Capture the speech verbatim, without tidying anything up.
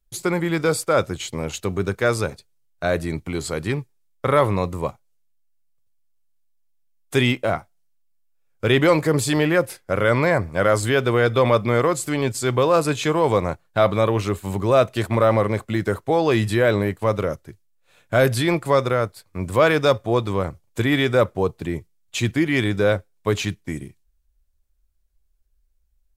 установили достаточно, чтобы доказать. один плюс один равно два. три А. Ребенком семи лет Рене, разведывая дом одной родственницы, была зачарована, обнаружив в гладких мраморных плитах пола идеальные квадраты. Один квадрат, два ряда по два, три ряда по три, четыре ряда по четыре.